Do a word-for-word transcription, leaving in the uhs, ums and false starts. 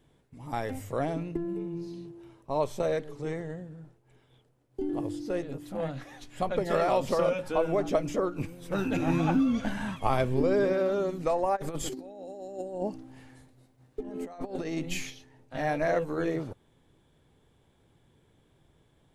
My friends, I'll say it clear. I'll state the fact, something or else or of which I'm certain. certain. I've lived a life of soul and traveled each and every